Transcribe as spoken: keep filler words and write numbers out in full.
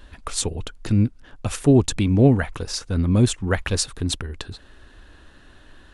sort can afford to be more reckless than the most reckless of conspirators.